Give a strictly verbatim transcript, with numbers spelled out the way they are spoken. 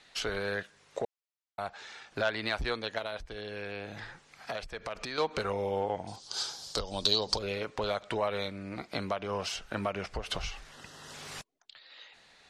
eh, cuál la alineación de cara a este a este partido, pero pero como te digo, puede puede actuar en, en varios en varios puestos.